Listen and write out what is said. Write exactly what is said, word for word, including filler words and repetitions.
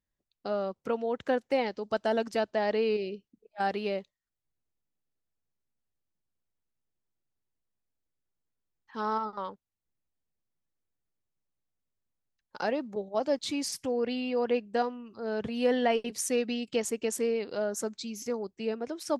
Promote करते हैं तो पता लग जाता है, अरे ये आ रही है। हाँ। अरे बहुत अच्छी स्टोरी, और एकदम रियल लाइफ से भी कैसे कैसे अ, सब चीजें होती है, मतलब सब